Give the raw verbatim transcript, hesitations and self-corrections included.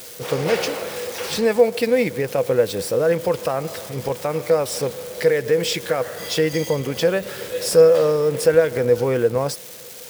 în tot meciul și ne vom chinui pe etapele acestea. Dar important, important ca să credem și ca cei din conducere să uh, înțeleagă nevoile noastre.